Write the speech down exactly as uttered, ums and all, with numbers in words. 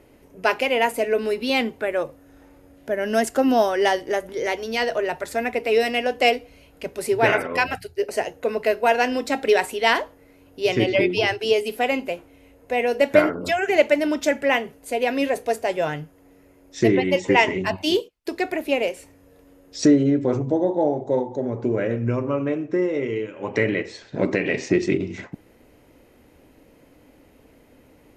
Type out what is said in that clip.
va a querer hacerlo muy bien, pero, pero no es como la, la, la niña o la persona que te ayuda en el hotel, que pues igual claro. las camas, o sea, como que guardan mucha privacidad y en sí, el Airbnb sí. es diferente. Pero depende, claro. yo creo que depende mucho el plan. Sería mi respuesta, Joan. Sí, depende del sí, plan. Sí. ¿A ti? ¿Tú qué prefieres? Sí, pues un poco como, como, como tú, ¿eh? Normalmente eh, hoteles, hoteles, sí, sí.